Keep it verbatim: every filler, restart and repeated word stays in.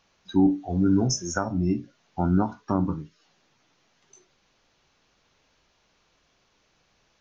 emmenant ses armées en Northumbrie.